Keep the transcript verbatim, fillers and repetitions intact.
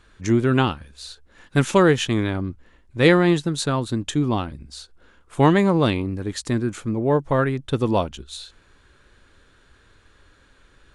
drew their knives, and flourishing them, they arranged themselves in two lines, forming a lane that extended from the war party to the lodges.